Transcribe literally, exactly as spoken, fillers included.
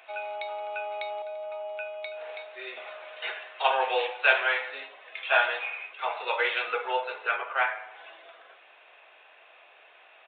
The Honorable Sam Rainsy, Chairman, Council of Asian Liberals and Democrats.